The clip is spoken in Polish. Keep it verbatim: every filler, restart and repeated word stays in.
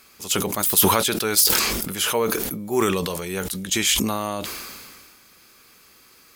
To, czego Państwo słuchacie, to jest wierzchołek góry lodowej. Jak gdzieś na